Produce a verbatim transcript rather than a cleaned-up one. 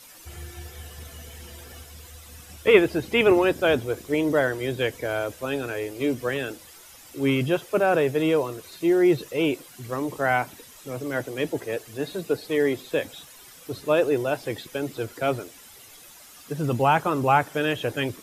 Hey, this is Stephen Whitesides with Greenbrier Music, uh, playing on a new brand. We just put out a video on the Series eight Drumcraft North American Maple Kit. This is the Series six, the slightly less expensive cousin. This is a black on black finish. I think